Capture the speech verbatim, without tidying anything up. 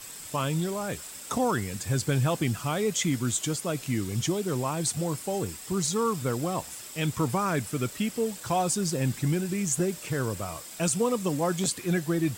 Define your life. Corient has been helping high achievers just like you enjoy their lives more fully, preserve their wealth, and provide for the people, causes, and communities they care about. As one of the largest integrated